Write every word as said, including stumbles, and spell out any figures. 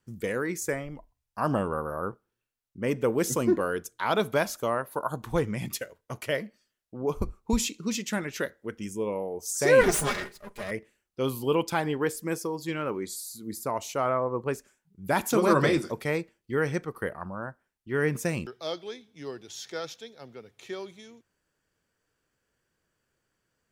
very same armorer made the whistling birds out of Beskar for our boy Manto. Okay, who's she? Who's she trying to trick with these little sayings? Seriously, okay, those little tiny wrist missiles, you know, that we we saw shot all over the place. That's a those weapon. Are amazing. Okay, you're a hypocrite, armorer. You're insane. You're ugly. You're disgusting. I'm going to kill you.